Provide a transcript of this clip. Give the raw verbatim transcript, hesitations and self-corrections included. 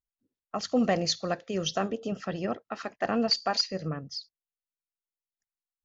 Els convenis col·lectius d'àmbit inferior afectaran les parts firmants.